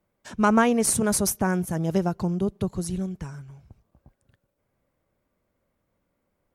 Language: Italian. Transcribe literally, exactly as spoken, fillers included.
ma mai nessuna sostanza mi aveva condotto così lontano.